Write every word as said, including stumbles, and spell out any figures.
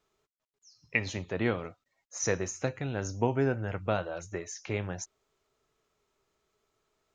En su interior, se destacan las bóvedas nervadas de esquema estrellado.